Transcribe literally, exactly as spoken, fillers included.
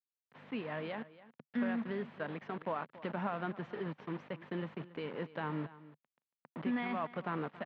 serie för att visa liksom på att det behöver inte se ut som Sex and the City, utan det Nej. kan vara på ett annat sätt.